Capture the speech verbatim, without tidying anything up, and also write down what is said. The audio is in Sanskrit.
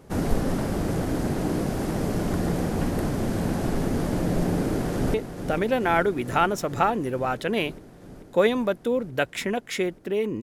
तमिलनाडु विधानसभा निर्वाचने कोयम्बत्तूर दक्षिणक्षेत्रे